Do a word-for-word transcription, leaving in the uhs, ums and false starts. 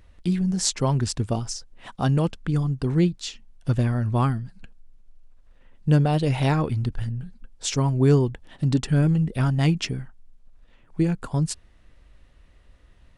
Even the strongest of us are not beyond the reach of our environment. No matter how independent, strong-willed, and determined our nature, we are constantly